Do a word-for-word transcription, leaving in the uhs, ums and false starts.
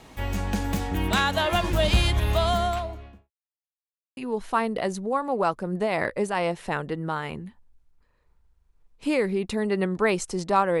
Father, I'm grateful. You will find as warm a welcome there as I have found in mine. Here he turned and embraced his daughter